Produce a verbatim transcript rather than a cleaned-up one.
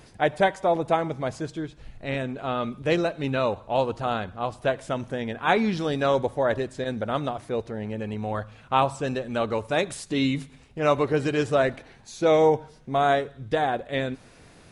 I text all the time with my sisters, and um, they let me know all the time. I'll text something, and I usually know before it hits send, but I'm not filtering it anymore. I'll send it, and they'll go, thanks, Steve, you know, because it is like, so my dad. And